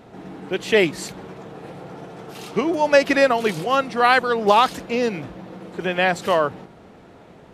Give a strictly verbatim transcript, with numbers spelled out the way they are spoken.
The chase. Who will make it in? Only one driver locked in to the NASCAR